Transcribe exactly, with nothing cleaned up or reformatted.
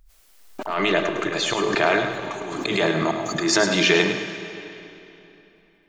Parmi la population locale, on trouve également des indigènes.